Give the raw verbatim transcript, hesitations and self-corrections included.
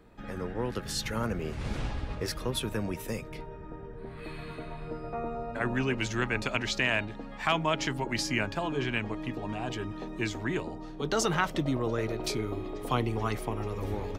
And the world of astronomy is closer than we think. I really was driven to understand how much of what we see on television and what people imagine is real. It doesn't have to be related to finding life on another world.